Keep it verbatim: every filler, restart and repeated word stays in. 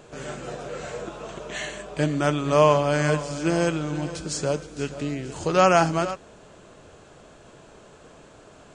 ان الله یجزی المتصدقین. خدا رحمت